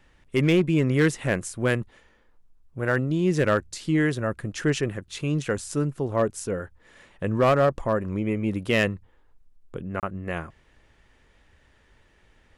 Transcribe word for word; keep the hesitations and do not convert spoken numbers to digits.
It may be in years hence when, when our needs and our tears and our contrition have changed our sinful hearts, sir, and wrought our pardon, we may meet again, but not now.